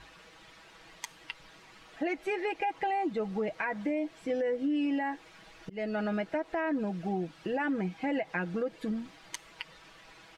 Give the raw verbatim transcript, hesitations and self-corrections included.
Ɣletivi keklẽ dzogbe ade si le ɣi la le nɔnɔmetata nogo la me hele aglo tum.